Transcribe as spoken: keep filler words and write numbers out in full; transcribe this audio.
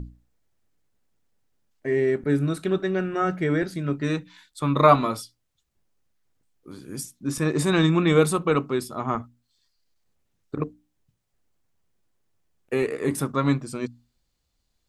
Eh, pues no es que no tengan nada que ver, sino que son ramas. Es, es- es en el mismo universo, pero pues, ajá. Creo- eh, exactamente, son.